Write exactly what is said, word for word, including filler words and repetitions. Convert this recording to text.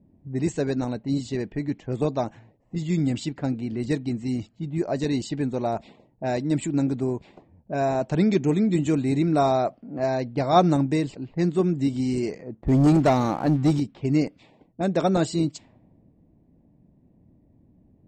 Dirisabe nangla tinjishebe pyogu chozodan siju nyamshib kangi lejer genzi jidu ajari shibenzola nyamshuk nangadu taringi rolling dunjo lirimla gyagar nangbel lenzom digi tunyingdan an digi kene an daga nashin